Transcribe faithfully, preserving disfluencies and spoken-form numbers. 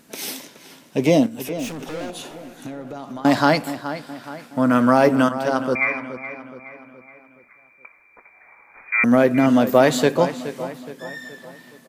Again, fiction poles, they're about my height when I'm riding on top of, I'm riding on my bicycle.